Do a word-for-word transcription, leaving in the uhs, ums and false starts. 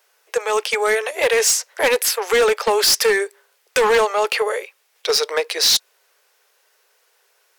the Milky Way, and it is, and it's really close to the real Milky Way. Does it make you